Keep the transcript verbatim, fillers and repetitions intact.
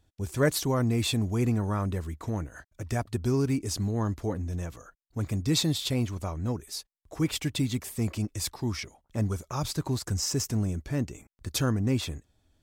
With threats to our nation waiting around every corner, adaptability is more important than ever. When conditions change without notice, quick strategic thinking is crucial. And with obstacles consistently impending, determination